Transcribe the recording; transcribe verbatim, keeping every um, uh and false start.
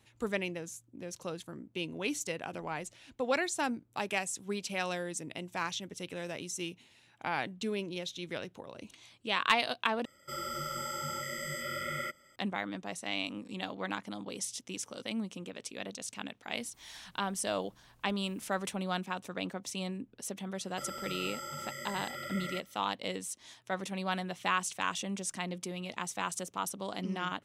preventing those those clothes from being wasted otherwise. But what are some, I guess, retailers and, and fashion in particular that you see uh, doing E S G really poorly? Yeah, I I would environment by saying, you know, we're not going to waste these clothing. We can give it to you at a discounted price. Um, so, I mean, Forever twenty-one filed for bankruptcy in September, so that's a pretty uh, immediate thought is Forever twenty-one and the fast fashion, just kind of doing it as fast as possible and mm-hmm. not